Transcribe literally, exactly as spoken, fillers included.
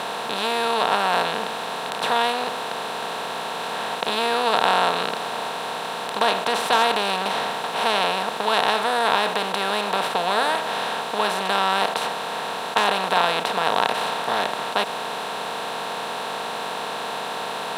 you um, trying, you um, like deciding, hey, whatever I've been doing before was not adding value to my life. Right. Like,